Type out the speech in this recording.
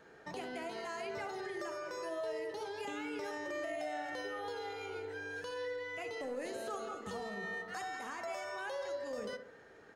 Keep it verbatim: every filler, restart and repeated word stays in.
Và để lại trong lòng người con gái lúc lìa quê. Cái tuổi xuân thời anh đã đem hết cho người,